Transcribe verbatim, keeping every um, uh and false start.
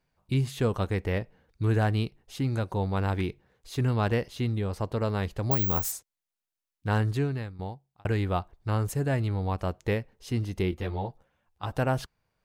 一生かけて無駄に神学を学び、死ぬまで真理を悟らない人もいます。何十年も、あるいは何世代にもわたって信じていても、新しく